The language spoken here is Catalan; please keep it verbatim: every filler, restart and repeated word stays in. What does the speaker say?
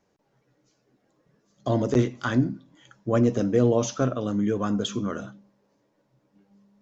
El mateix any guanya també l'Oscar a la millor banda sonora.